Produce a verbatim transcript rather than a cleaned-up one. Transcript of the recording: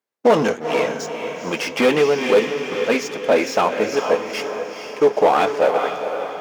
Wonder gears, in which a journeyman went from place to place after his adventure to acquire further.